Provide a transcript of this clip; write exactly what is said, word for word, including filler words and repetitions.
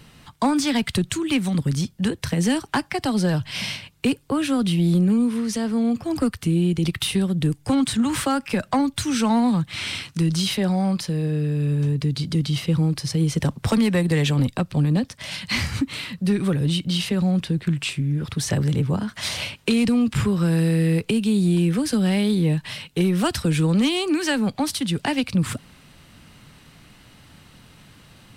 en direct tous les vendredis de treize heures à quatorze heures. Et aujourd'hui, nous vous avons concocté des lectures de contes loufoques en tout genre, de différentes, euh, de, de différentes, ça y est, c'est un premier bug de la journée, hop, on le note, de voilà, d- différentes cultures, tout ça, vous allez voir. Et donc, pour euh, égayer vos oreilles et votre journée, nous avons en studio avec nous